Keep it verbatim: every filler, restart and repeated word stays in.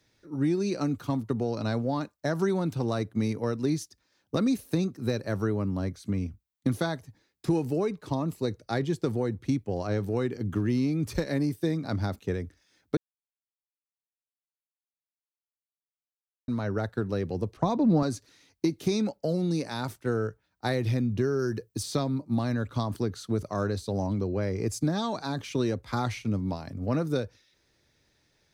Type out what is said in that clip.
really uncomfortable and I want everyone to like me, or at least let me think that everyone likes me. In fact, to avoid conflict, I just avoid people. I avoid agreeing to anything. I'm half kidding. But my record label, the problem was it came only after I had endured some minor conflicts with artists along the way. It's now actually a passion of mine. One of the